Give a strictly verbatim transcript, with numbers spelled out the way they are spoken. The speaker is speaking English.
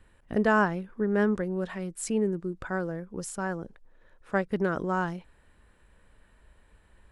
And I, remembering what I had seen in the blue parlor, was silent, for I could not lie.